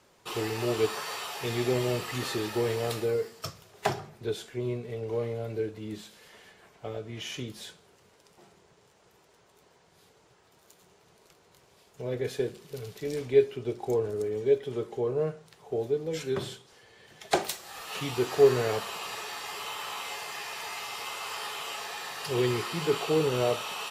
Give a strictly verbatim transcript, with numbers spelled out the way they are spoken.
to remove it, and you don't want pieces going under the screen and going under these uh, these sheets. Like I said, until you get to the corner, when you get to the corner, hold it like this, heat the corner up. When you heat the corner up,